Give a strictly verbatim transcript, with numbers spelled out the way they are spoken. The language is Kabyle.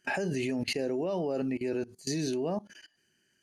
Ḥedd yunker wa war nnger n tzizwa.